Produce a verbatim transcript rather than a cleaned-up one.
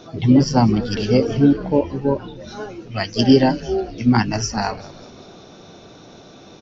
ntimuzamugirire nk'uko bo bagirira imana zabo.